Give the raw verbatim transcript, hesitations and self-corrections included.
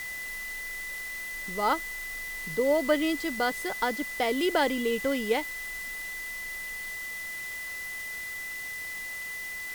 वाह्! दो ब'रें च बस्स अज्ज पैह्ली बारी लेट होई ऐ।